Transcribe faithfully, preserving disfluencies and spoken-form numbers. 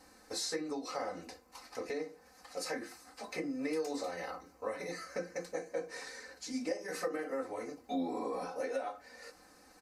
a single hand, okay? That's how fucking nails I am, right? So you get your fermenter's wine, ooh, like that.